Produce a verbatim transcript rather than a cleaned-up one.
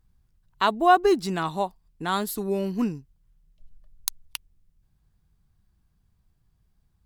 Aboa bi gyina hɔ nanso wonhu no.